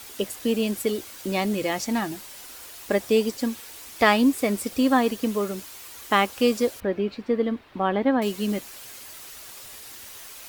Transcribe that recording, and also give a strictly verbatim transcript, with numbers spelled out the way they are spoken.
എക്സ്പീരിയൻസിൽ ഞാൻ നിരാശനാണ്. പ്രത്യേകിച്ചും time sensitive ആയിരിക്കുമ്പോഴും package പ്രതീക്ഷിച്ചതിലും വളരെ വൈകിയും എത്തി.